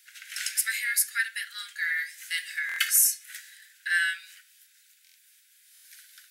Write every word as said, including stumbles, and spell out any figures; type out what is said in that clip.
because my hair is quite a bit longer than hers. Um,